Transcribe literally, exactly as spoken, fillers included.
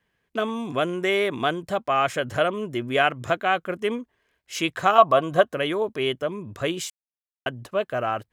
नं वन्दे मन्थपाशधरं दिव्यार्भकाकृतिं शिखाबन्धत्रयोपेतं भैष्मध्वकरार्चितम्।